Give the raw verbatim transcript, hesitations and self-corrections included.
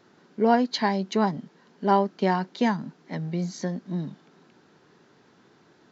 Loy Chye Chuan Low Thia Khiang and Vincent Ng